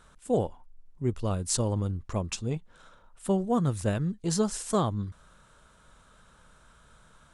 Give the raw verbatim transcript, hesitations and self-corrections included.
"Four," replied Solomon promptly, "for one of them is a thumb."